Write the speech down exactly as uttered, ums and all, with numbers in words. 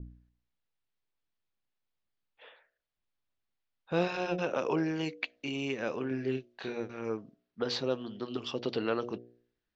آه، اقول لك ايه اقول لك آه، مثلا من ضمن الخطط اللي انا كنت